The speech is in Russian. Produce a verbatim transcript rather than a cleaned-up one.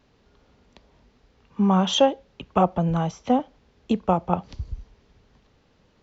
маша и папа настя и папа